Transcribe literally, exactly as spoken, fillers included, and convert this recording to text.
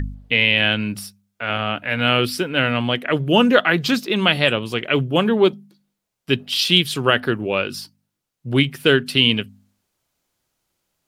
and uh, and I was sitting there and I'm like, I wonder. I just in my head I was like, I wonder what the Chiefs' record was week thirteen of